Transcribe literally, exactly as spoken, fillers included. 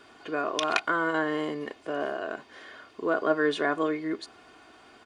about a lot on the Wet Lovers Ravelry groups.